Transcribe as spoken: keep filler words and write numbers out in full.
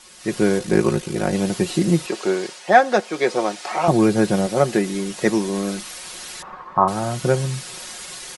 그 멜버른 쪽이나 아니면 그 시드니 쪽 그 해안가 쪽에서만 다 모여 살잖아 사람들이 대부분. 아 그러면